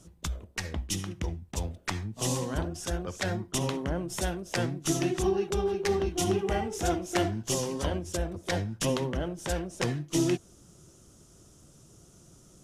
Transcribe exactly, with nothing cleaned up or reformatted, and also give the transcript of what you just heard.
Oh ram sam sam, oh ram sam sam, gooly gooly gooly gooly gooly ram sam sam, oh ram sam sam, oh ram sam sam, gooly.